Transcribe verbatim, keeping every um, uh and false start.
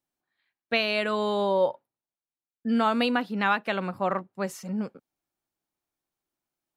pero no me imaginaba que a lo mejor, pues, en